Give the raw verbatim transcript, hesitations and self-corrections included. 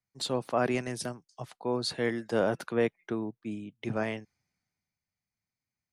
So, of Arianism, of course, held the earthquake to be divine.